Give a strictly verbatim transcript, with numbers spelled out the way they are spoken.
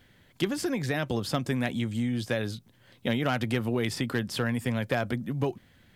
Give us an example of something that you've used that is, you know, you don't have to give away secrets or anything like that, but, but